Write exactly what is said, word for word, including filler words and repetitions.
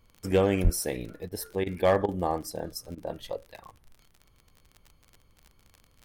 It was going insane. It displayed garbled nonsense and then shut down.